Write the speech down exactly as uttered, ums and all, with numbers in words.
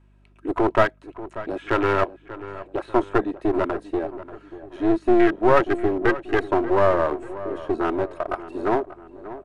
Le contact, la chaleur, la sensualité de la matière. J'ai essayé le bois, j'ai fait une belle pièce en bois chez un maître artisan.